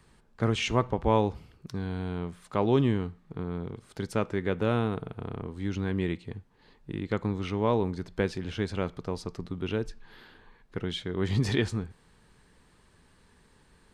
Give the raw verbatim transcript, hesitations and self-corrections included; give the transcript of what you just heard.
Короче, чувак попал э, в колонию э, в тридцатые годы э, в Южной Америке. И как он выживал, он где-то пять или шесть раз пытался оттуда убежать. Короче, очень интересно.